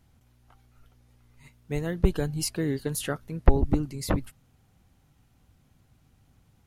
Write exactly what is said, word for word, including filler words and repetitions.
Menard began his career constructing pole buildings with